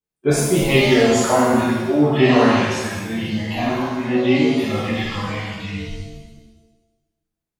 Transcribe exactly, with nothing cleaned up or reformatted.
This behavior is common to all generators that believe mechanical energy is electrical energy.